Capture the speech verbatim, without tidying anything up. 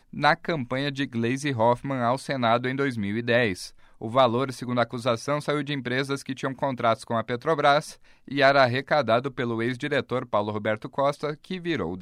na campanha de Gleisi Hoffmann ao Senado em dois mil e dez. O valor, segundo a acusação, saiu de empresas que tinham contratos com a Petrobras e era arrecadado pelo ex-diretor Paulo Roberto Costa, que virou